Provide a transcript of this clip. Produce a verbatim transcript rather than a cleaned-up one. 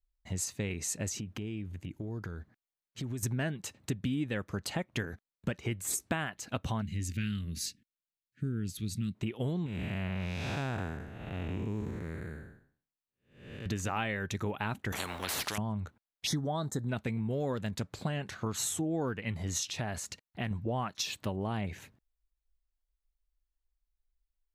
his face as he gave the order. He was meant to be their protector, but he'd spat upon his vows. Hers was not the only desire to go after him was strong. She wanted nothing more than to plant her sword in his chest and watch the life